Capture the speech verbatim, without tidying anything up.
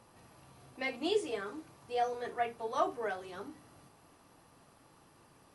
Magnesium, the element right below beryllium,